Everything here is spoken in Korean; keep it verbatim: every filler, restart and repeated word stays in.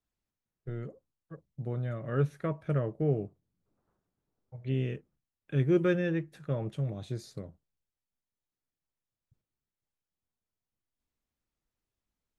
그 뭐냐 얼스 카페라고 거기 에그 베네딕트가 엄청 맛있어.